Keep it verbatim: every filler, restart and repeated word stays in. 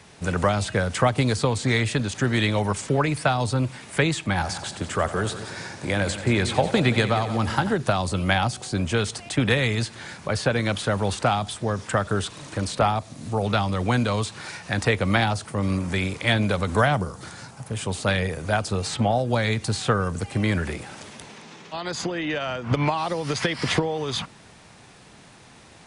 The Nebraska Trucking Association distributing over forty thousand face masks to truckers. The N S P is hoping to give out one hundred thousand masks in just two days by setting up several stops where truckers can stop, roll down their windows, and take a mask from the end of a grabber. Officials say that's a small way to serve the community. Honestly, uh, the motto of the State Patrol is